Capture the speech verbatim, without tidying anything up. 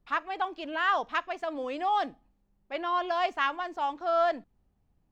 พักไม่ต้องกินเหล้าพักไปสมุยนู่นไปนอนเลยสามวันสองคืน